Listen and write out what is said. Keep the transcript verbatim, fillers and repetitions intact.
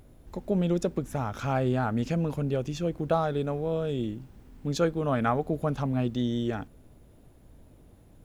ก็กูไม่รู้จะปรึกษาใครอ่ะมีแค่มึงคนเดียวที่ช่วยกูได้เลยนะเว้ยมึงช่วยกูหน่อยนะว่ากูควรทำไงดีอ่ะ